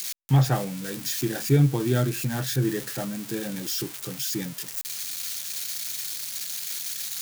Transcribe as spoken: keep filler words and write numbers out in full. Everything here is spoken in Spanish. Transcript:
Más aún, la inspiración podía originarse directamente en el subconsciente.